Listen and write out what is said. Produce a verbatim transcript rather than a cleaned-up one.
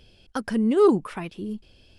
"A canoe!" cried he.